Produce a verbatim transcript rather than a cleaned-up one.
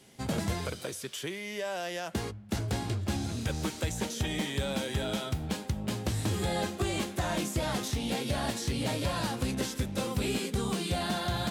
Не питайся, чия я, не питайся, чия я, не питайся, чия я, чия я, вийдеш ти, то вийду я.